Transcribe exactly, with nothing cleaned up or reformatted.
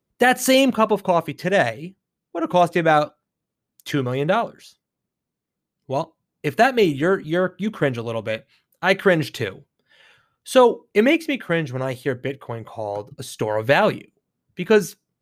That same cup of coffee today would have cost you about two million dollars. Well, if that made your, your, you cringe a little bit, I cringe too. So it makes me cringe when I hear Bitcoin called a store of value, because